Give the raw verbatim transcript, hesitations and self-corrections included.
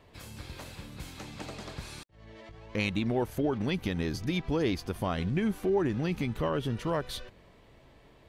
Andy Moore Ford Lincoln is the place to find new Ford and Lincoln cars and trucks.